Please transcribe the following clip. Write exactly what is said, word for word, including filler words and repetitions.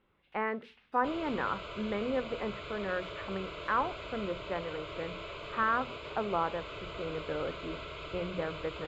And funny enough, many of the entrepreneurs coming out from this generation have a lot of sustainability in their business